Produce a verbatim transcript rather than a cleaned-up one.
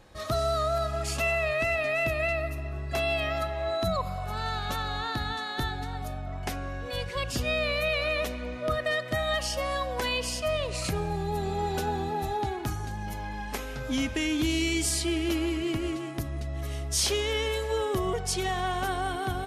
一杯一许情无价，